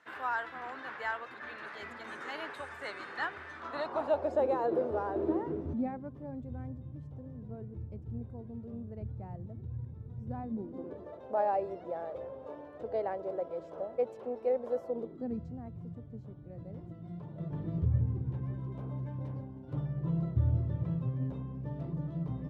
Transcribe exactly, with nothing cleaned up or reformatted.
Fuar falan olunca Diyarbakır günlük etkinlikleri çok sevindim. Direkt koşa koşa geldim zaten. Diyarbakır'a önceden gitmiştim. Böyle bir etkinlik olduğunu duyunca direkt geldim. Güzel buldum. Bayağı iyiydi yani. Çok eğlenceli geçti. Etkinlikleri bize sundukları için herkese çok teşekkür ederiz.